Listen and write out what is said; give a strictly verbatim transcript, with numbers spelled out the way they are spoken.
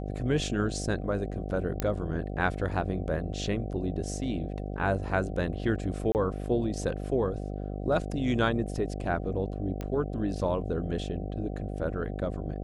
The commissioners sent by the Confederate government, after having been shamefully deceived, as has been heretofore fully set forth, left the United States Capitol to report the result of their mission to the Confederate government.